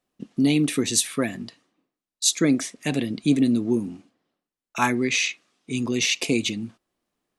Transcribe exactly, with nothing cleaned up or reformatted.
named for his friend, strength evident even in the womb, Irish, English, Cajun,